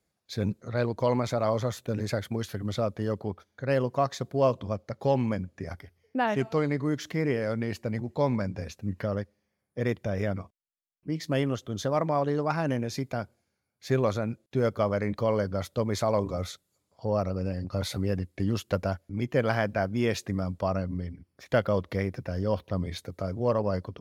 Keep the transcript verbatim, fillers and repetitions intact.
sen reilu kolmesataa osastojen lisäksi muistakin me saatiin joku reilu kaksi ja puoli tuhatta kommenttiakin. Näin Sitten on. Tuli niinku yksi kirje jo niistä niinku kommenteista, mikä oli erittäin hienoa. Miksi mä innostuin? Se varmaan oli jo vähän ennen sitä silloisen työkaverin kollegan Tomi Salon kanssa, H R V:n kanssa mietittiin just tätä, miten lähdetään viestimään paremmin. Sitä kautta kehitetään johtamista tai vuorovaikutusta.